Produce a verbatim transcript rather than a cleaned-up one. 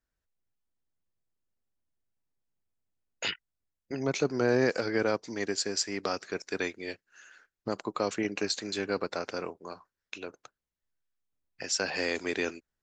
मतलब मैं, अगर आप मेरे से ऐसे ही बात करते रहेंगे, मैं आपको काफी इंटरेस्टिंग जगह बताता रहूंगा। मतलब ऐसा है मेरे अंदर।